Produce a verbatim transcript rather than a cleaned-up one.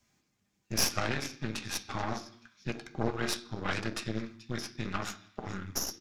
His life and his path had always provided him with enough balance.